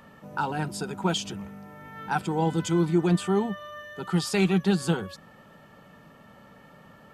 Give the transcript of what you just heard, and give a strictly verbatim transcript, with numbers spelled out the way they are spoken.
I'll answer the question. After all the two of you went through, the Crusader deserves